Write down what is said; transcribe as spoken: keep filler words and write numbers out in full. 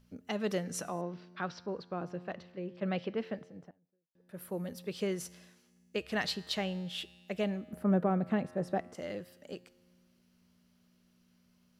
evidence of how sports bars effectively can make a difference in terms of performance, because it can actually change, again, from a biomechanics perspective, it